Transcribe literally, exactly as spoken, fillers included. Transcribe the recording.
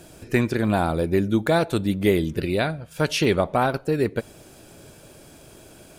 Settentrionale del Ducato di Gheldria faceva parte dei